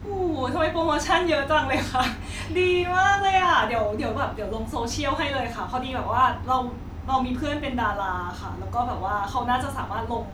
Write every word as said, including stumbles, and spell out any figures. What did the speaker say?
โอ้โหทำไมโปรโมชั่นเยอะจังเลยค่ะดีมากเลยอ่ะเดี๋ยวเดี๋ยวแบบเดี๋ยวลงโซเชียลให้เลยค่ะพอดีแบบว่าเราเรามีเพื่อนเป็นดาราค่ะแล้วก็แบบว่าเขาน่าจะสามารถลง